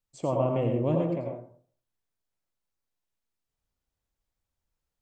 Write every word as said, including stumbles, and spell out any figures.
funcionar melhor, né, cara?